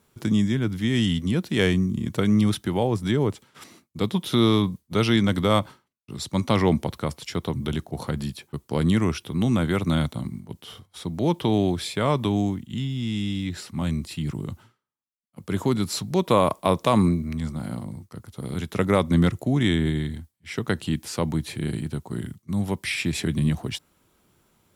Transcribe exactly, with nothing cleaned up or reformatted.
Это неделя-две, и нет, я это не успевал сделать. Да тут э, даже иногда с монтажом подкаста, что там далеко ходить. Планирую, что, ну, наверное, там вот в субботу сяду и смонтирую. Приходит суббота, а там, не знаю, как это, ретроградный Меркурий, еще какие-то события, и такой, ну, вообще сегодня не хочется.